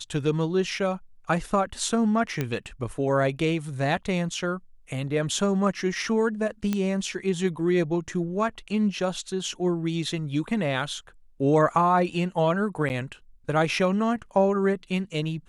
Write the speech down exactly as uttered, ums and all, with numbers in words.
to the militia, I thought so much of it before I gave that answer, and am so much assured that the answer is agreeable to what in justice or reason you can ask, or I in honor grant, that I shall not alter it in any